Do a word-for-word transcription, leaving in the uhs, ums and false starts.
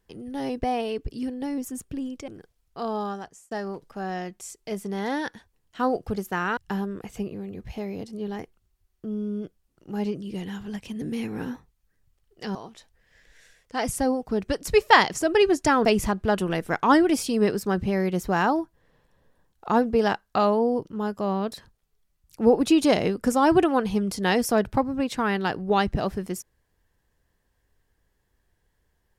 No, babe, your nose is bleeding. Oh, that's so awkward, isn't it? How awkward is that? Um, I think you're on your period and you're like, mm, why didn't you go and have a look in the mirror? Oh, God. That is so awkward. But to be fair, if somebody was down, face had blood all over it, I would assume it was my period as well. I would be like, oh my God. What would you do? Because I wouldn't want him to know, so I'd probably try and like wipe it off of his...